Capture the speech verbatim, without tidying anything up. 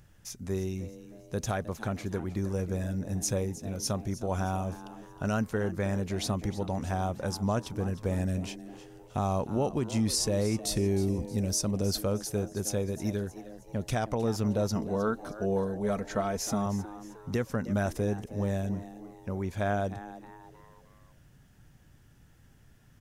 the the type of country that we do live in and say, you know, some people have an unfair advantage or some people don't have as much of an advantage. Uh, what would you say to, you know, some of those folks that, that say that either, you know, capitalism doesn't work or we ought to try some different method when, you know, we've had